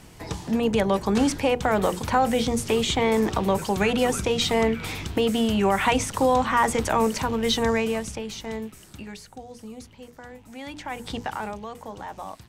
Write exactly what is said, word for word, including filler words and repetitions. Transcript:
Maybe a local newspaper, a local television station, a local radio station. Maybe your high school has its own television or radio station. Your school's newspaper. Really try to keep it on a local level.